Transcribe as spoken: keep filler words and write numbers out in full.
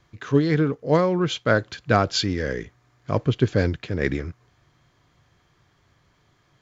He created oil respect dot c a. Help us defend Canadian.